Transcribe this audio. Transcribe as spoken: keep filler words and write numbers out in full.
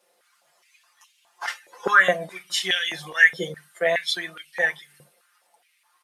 Goiangutia is lacking friends with packing.